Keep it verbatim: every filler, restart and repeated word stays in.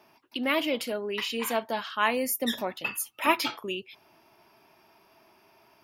Imaginatively she is of the highest importance; practically